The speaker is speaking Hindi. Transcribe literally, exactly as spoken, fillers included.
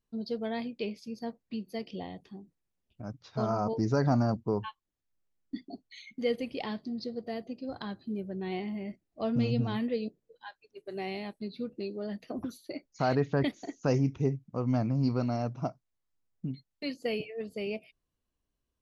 मुझे बड़ा ही टेस्टी सा पिज्जा खिलाया था। अच्छा, और वो पिज्जा खाना है आपको? जैसे कि आपने मुझे बताया था कि वो आप ही ने बनाया है, और मैं हम्म ये हम्म। मान रही हूँ कि वो आप ही ने बनाया है, आपने झूठ नहीं बोला था मुझसे। सारे फैक्ट्स सही थे और मैंने ही बनाया था। हम्म, फिर सही है, फिर सही है।